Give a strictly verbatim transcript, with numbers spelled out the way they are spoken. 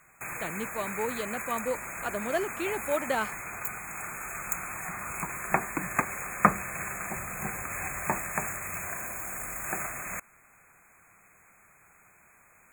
தண்ணி பாம்போ என்ன பாம்போ அத முதல்ல கீழே போடுடா.